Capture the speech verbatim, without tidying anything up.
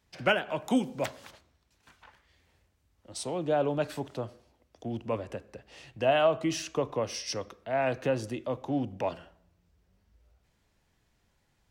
Bele a kútba! A szolgáló megfogta, kútba vetette, de a kis kakas csak elkezdi a kútban.